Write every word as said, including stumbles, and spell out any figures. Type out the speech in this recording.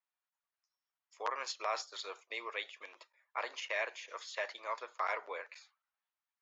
Furnace blasters of New Richmond are in charge of setting off the fireworks.